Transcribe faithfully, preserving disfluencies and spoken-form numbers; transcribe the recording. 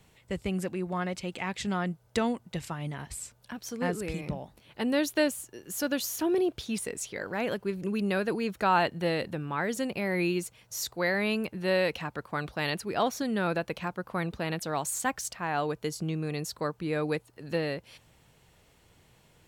the things that we want to take action on don't define us. Absolutely. As people. And there's this, so there's so many pieces here, right? Like we we know that we've got the, the Mars and Aries squaring the Capricorn planets. We also know that the Capricorn planets are all sextile with this new moon in Scorpio, with the